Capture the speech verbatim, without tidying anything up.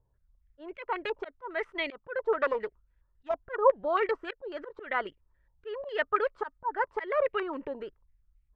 ఇంతకంటే చెత్త మెస్ నేనెప్పుడు చూడలేదు. ఎప్పుడూ బోల్డ్ సేపు ఎదురు చూడాలి. తిండి ఎప్పుడూ చప్పగా చల్లారిపోయి ఉంటుంది.